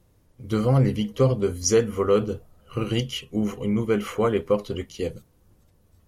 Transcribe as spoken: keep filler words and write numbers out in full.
Devant les victoires de Vsevolod, Rurik ouvre une nouvelle fois les portes de Kiev.